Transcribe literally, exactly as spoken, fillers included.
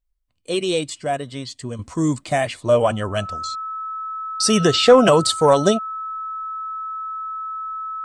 eighty-eight strategies to improve cash flow on your rentals. See the show notes for a link